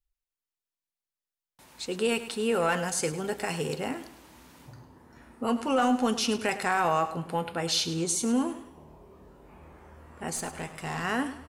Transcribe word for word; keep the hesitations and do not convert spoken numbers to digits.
Cheguei aqui, ó, na segunda carreira. Vamos pular um pontinho pra cá, ó, com ponto baixíssimo. Passar pra cá.